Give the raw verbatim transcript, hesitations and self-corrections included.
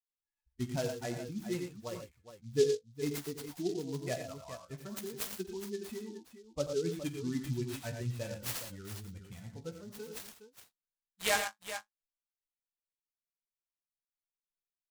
Because I do think, like, the, it, it's cool to look at the art differences between the two, but there is a degree to which I think that it obscures the mechanical differences. Yeah, yeah.